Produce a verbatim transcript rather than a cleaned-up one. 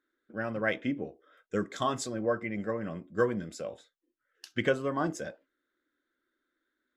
around the right people. They're constantly working and growing on growing themselves because of their mindset.